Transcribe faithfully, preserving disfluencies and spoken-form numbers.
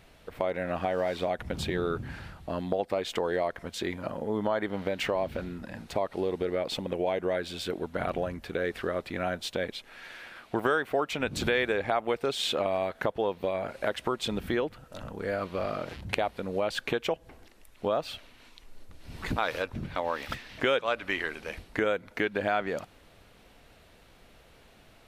Fighting in a high-rise occupancy or um, multi-story occupancy. Uh, we might even venture off and, and talk a little bit about some of the wide rises that we're battling today throughout the United States. We're very fortunate today to have with us uh, a couple of uh, experts in the field. Uh, we have uh, Captain Wes Kitchell. Wes? Hi, Ed. How are you? Good. Glad to be here today. Good. Good to have you.